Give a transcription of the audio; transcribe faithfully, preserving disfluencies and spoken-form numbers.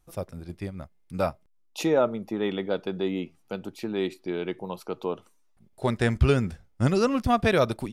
între timp, da. Da. Ce amintiri ai legate de ei? Pentru ce le ești recunoscător? Contemplând, în, în ultima perioadă, cu,